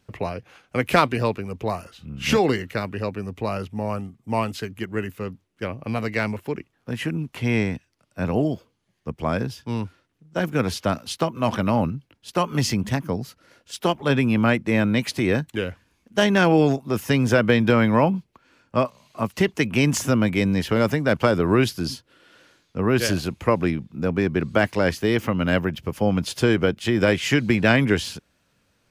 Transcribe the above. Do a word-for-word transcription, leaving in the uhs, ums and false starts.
the play, and it can't be helping the players. Mm-hmm. Surely it can't be helping the players' mind mindset get ready for you know another game of footy. They shouldn't care at all, the players. Mm. They've got to start, stop knocking on, stop missing tackles, stop letting your mate down next to you. Yeah. They know all the things they've been doing wrong. Uh, I've tipped against them again this week. I think they play the Roosters. The Roosters yeah. are probably, there'll be a bit of backlash there from an average performance too, but gee, they should be dangerous